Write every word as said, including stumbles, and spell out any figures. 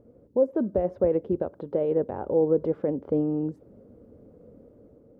What's the best way to keep up to date about all the different things